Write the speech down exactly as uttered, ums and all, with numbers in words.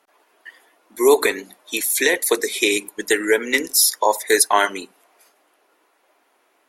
Broken, he fled for The Hague with the remnants of his army.